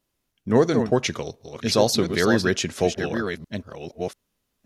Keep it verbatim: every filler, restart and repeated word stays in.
Northern Portugal is also very rich in folklore and